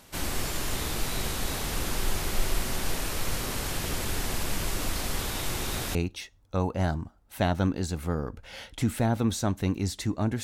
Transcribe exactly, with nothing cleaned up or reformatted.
H O M. Fathom is a verb. To fathom something is to understand